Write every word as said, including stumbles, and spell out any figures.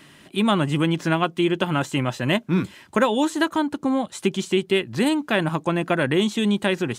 今の自分につながっていると話していましたね、うん、これは大志田監督も指摘していて、前回の箱根から練習に対する